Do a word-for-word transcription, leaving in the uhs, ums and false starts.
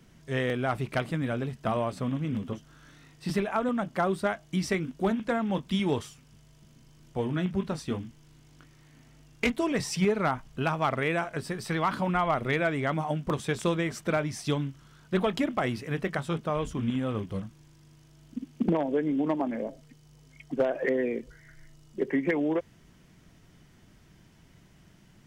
eh, la fiscal general del Estado hace unos minutos, si se le abre una causa y se encuentran motivos por una imputación, esto le cierra las barreras, se, se le baja una barrera, digamos, a un proceso de extradición de cualquier país, en este caso de Estados Unidos, doctor. No, de ninguna manera. O sea, eh, estoy seguro